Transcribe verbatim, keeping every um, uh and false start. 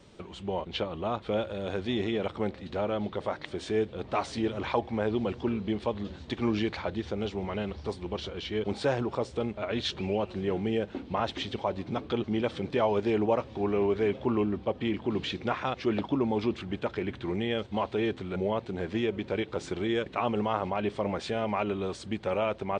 الأسبوع إن شاء الله. فهذه هي رقمنة الإدارة، مكافحة الفساد، التعصير، الحوكمة، هذوما الكل بفضل التكنولوجيات الحديثة نجموا معناها نقتصدوا برشا أشياء ونسهلوا خاصة عيشة المواطن اليومية. ما عادش باش يقعد يتنقل الملف نتاعو هذا الورق وهذا كله البابي كله باش يتنحى، شو اللي كله موجود في البطاقة الإلكترونية. معطيات المواطن هذه بطريقة سرية يتعامل معها مع لي فارماسيان، مع السبيطارات، مع